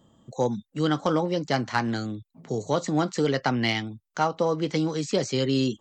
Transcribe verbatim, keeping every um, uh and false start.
คมอยู่นครหลวงเวียงจันทน์ท่านหนึ่งผู้ขอสงวนชื่อและตำแหน่งกล่าวต่อวิทยุเอเชียเสรี